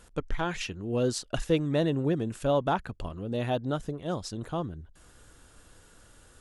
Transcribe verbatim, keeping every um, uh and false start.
But passion was a thing men and women fell back upon when they had nothing else in common.